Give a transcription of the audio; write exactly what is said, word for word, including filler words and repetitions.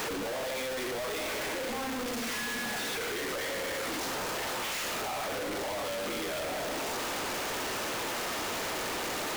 Good morning, everybody. Good morning. So anyway, I don't want to be uh,